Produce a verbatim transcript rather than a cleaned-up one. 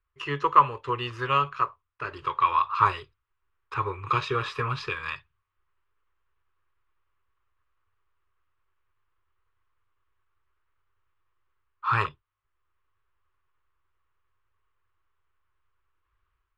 休とかも取りづらかったりとかは、はい。多分昔はしてましたよね。はい。